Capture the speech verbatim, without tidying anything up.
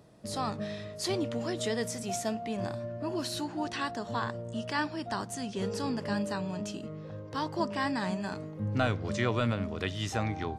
状，所以你不会觉得自己生病了。如果疏忽它的话，乙肝会导致严重的肝脏问题，包括肝癌呢。那我就要问问我的医生，有